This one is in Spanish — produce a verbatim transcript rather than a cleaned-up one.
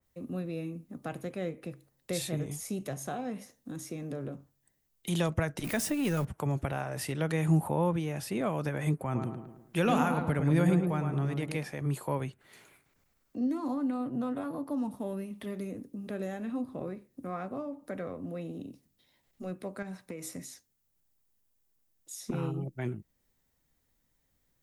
Muy bien. Aparte que, que te Sí. ejercitas, ¿sabes? Haciéndolo. ¿Y lo practicas seguido como para decir lo que es un hobby así o de vez en cuando? Yo lo hago, pero muy de vez en cuando, no diría que ese es mi hobby. No, no, no lo hago como hobby. reali- En realidad no es un hobby. Lo hago, pero muy, muy pocas veces. Ah, Sí. bueno.